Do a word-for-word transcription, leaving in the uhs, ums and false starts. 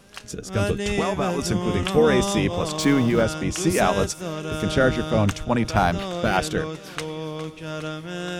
It says comes with twelve outlets, including four A C plus two U S B C outlets. It can charge your phone twenty times faster.